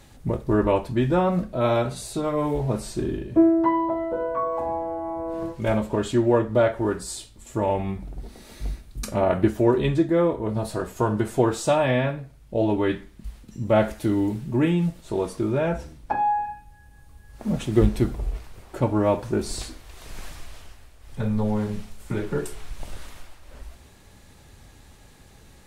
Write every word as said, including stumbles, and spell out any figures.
but we're about to be done. Uh, so let's see. Then of course you work backwards from uh, before indigo, or not sorry, from before cyan all the way back to green. So let's do that. I'm actually going to cover up this annoying flicker.